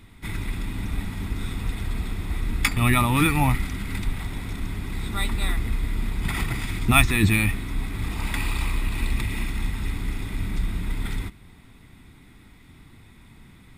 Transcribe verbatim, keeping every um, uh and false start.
And we got a little bit more. It's right there. Nice, A J.